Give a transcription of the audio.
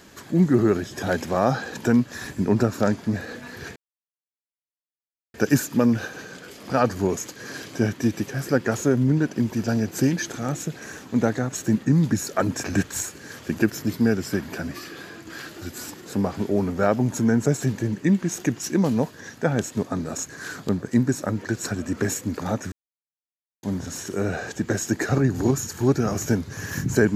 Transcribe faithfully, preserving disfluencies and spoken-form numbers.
Ungehörigkeit war. Denn in Unterfranken, da isst man Bratwurst. Der, die, die Kesslergasse mündet in die Lange Zehnstraße und da gab es den Imbiss Antlitz. Den gibt es nicht mehr, deswegen kann ich das jetzt so machen, ohne Werbung zu nennen. Das heißt, den, den Imbiss gibt es immer noch, der heißt nur anders. Und Imbiss Antlitz hatte die besten Bratwürste und das, äh, die beste Currywurst wurde aus denselben